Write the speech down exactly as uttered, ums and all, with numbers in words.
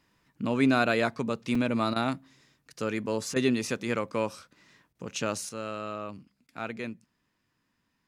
novinára Jakoba Timmermana, ktorý bol v sedemdesiatych rokoch počas uh, Argent-